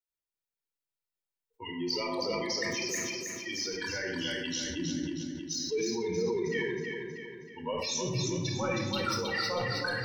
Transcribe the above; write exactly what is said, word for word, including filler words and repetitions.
Внезапно из-за крайней своего здоровья во всем суть маленьких лошадок.